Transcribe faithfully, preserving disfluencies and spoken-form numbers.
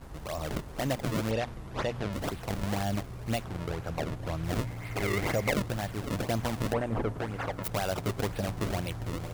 Ennek ellenére Szegdon-Mikulicánál nekünk volt a balkon, és a balkonát szempontból nem is a ponyit kapott választót, rögtön a huszonnégy